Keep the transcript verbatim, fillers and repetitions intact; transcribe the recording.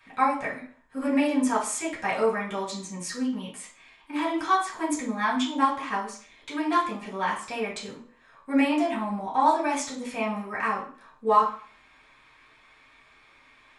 Arthur, who had made himself sick by overindulgence in sweetmeats, and had in consequence been lounging about the house, doing nothing for the last day or two, remained at home while all the rest of the family were out, walking.